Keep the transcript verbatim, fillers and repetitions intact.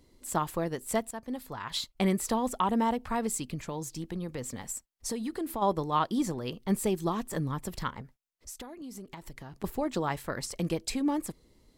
software that sets up in a flash and installs automatic privacy controls deep in your business, so you can follow the law easily and save lots and lots of time. Start using Ethoca before July first and get two months of